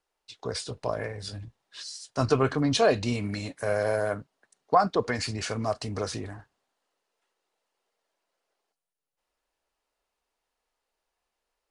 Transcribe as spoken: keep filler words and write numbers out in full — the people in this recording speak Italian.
di questo paese. Tanto per cominciare, dimmi, eh, quanto pensi di fermarti in Brasile?